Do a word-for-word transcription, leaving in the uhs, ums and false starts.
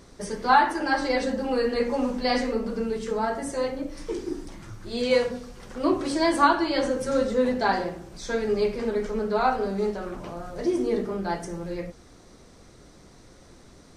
Ситуація наша, я вже думаю, на якому пляжі ми будемо ночувати сьогодні. І ну, починаю згадую я за цього Джо Віталі, що він, як він рекомендував, ну він там різні рекомендації говорив.